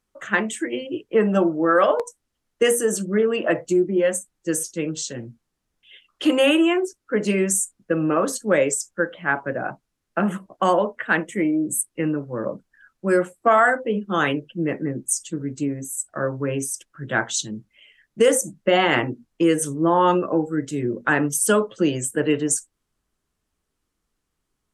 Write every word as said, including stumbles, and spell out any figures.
country in the world, this is really a dubious distinction. Canadians produce the most waste per capita of all countries in the world. We're far behind commitments to reduce our waste production. This ban is long overdue. I'm so pleased that it is